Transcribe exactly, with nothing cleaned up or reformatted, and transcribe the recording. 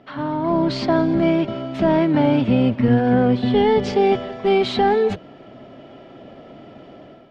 好想你在每一个日期里选择